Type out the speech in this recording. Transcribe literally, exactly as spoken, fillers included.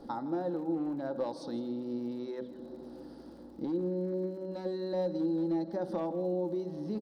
يعملون بصير إن الذين كفروا بالذكر